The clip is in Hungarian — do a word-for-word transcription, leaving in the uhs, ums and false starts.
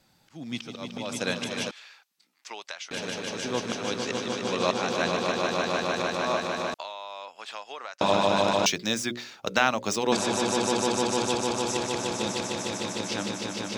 Hú, mit mit mit mit szerencsés. Flótások. Hogyha a horvát nézzük, a dánok, az orosz